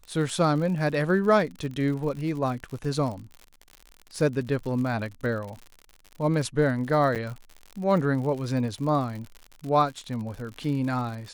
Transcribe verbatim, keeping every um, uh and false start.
Sir Simon had every right to do what he liked with his own, said the diplomatic Beryl, while Miss Berengaria, wondering what was in his mind, watched him with her keen eyes.